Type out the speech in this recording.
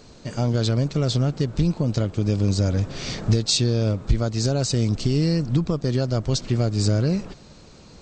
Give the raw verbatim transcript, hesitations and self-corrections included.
Angajamentele asumate prin contractul de vânzare. Deci privatizarea se încheie după perioada post-privatizare.